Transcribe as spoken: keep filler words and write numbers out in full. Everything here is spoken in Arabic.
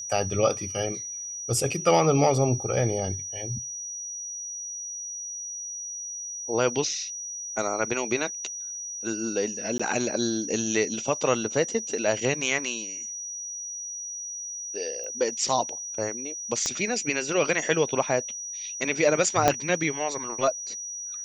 بتاعت دلوقتي، فاهم؟ بس اكيد طبعا المعظم قرآني يعني، فاهم؟ والله بص، انا انا بيني وبينك، ال- ال- ال- ال- ال- ال- الفترة اللي فاتت الأغاني يعني بقت صعبة، فاهمني؟ بس في ناس بينزلوا أغاني حلوة طول حياتهم. يعني في، أنا بسمع أجنبي معظم الوقت.